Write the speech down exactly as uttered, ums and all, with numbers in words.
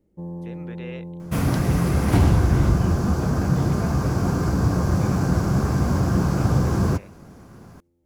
全部で